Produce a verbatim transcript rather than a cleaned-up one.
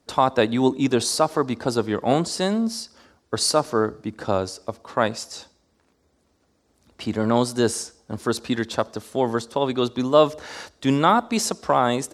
taught that you will either suffer because of your own sins or suffer because of Christ. Peter knows this. In First Peter chapter four, verse twelve, he goes, "Beloved, do not be surprised